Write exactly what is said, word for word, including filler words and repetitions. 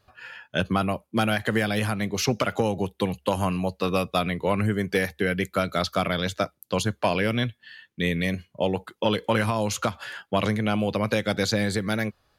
että mä en ole, mä en ole ehkä vielä ihan niin kuin superkoukuttunut tohon, mutta tota, niin kuin on hyvin tehty ja dikkaan kanssa Karelista tosi paljon, niin, niin, niin ollut, oli, oli hauska. Varsinkin nämä muutamat ekat ja se ensimmäinen